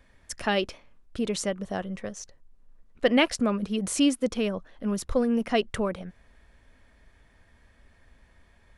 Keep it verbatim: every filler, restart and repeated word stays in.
"It's Kite," Peter said without interest. But next moment he had seized the tail and was pulling the kite toward him.